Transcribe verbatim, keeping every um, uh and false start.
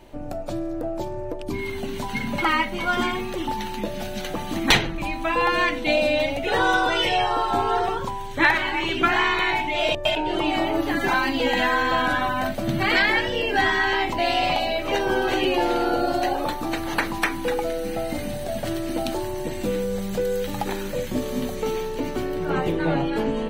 Happy birthday. Happy birthday to you. Happy birthday to you, Sonia. Happy birthday to you. Happy birthday.